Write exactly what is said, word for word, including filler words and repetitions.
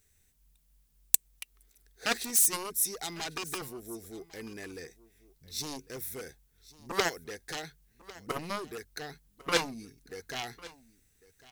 Xexi si ŋuti amadede vovovo ene le, dzĩ eve, blɔ ɖeka, gbemu ɖeka kple ɣi ɖeka.